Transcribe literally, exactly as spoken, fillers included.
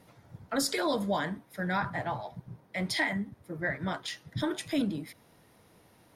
On a scale of one for not at all, and ten for very much, how much pain do you feel?